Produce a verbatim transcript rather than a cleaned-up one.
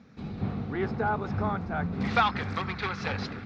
Re-establish contact. Falcon, moving to assist.